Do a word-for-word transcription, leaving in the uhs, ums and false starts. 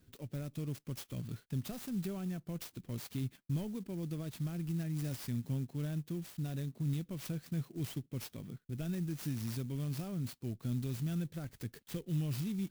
operatorów pocztowych. Tymczasem działania Poczty Polskiej mogły powodować marginalizację konkurentów na rynku niepowszechnych usług pocztowych. W danej decyzji zobowiązałem spółkę do zmiany praktyk, co umożliwi